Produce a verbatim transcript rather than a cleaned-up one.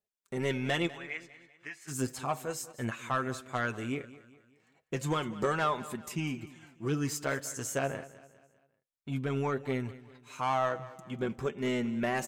And in many ways, this is the toughest and hardest part of the year. It's when burnout and fatigue really starts to set in. You've been working hard, you've been putting in massive